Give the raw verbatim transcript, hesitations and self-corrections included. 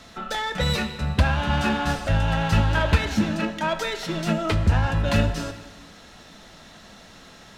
Baby, bye-bye. I wish you, I wish you.